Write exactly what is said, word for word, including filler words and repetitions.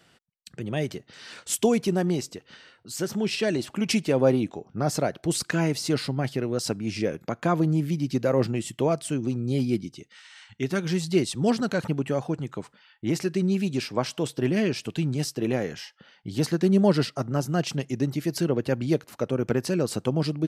Понимаете? Стойте на месте. Засмущались, включите аварийку. Насрать. Пускай все шумахеры вас объезжают. Пока вы не видите дорожную ситуацию, вы не едете. И также здесь. Можно как-нибудь у охотников, если ты не видишь, во что стреляешь, то ты не стреляешь. Если ты не можешь однозначно идентифицировать объект, в который прицелился, то, может быть,